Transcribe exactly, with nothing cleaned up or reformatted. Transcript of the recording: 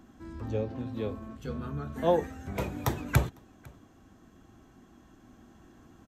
Joke, joke. Joke mama. Oh.